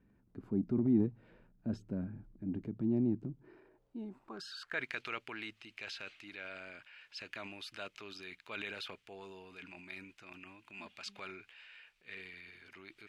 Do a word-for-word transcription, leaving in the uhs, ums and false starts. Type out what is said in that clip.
que fue Iturbide, hasta Enrique Peña Nieto. Y pues caricatura política, sátira, sacamos datos de cuál era su apodo del momento, ¿no? Como a Pascual eh,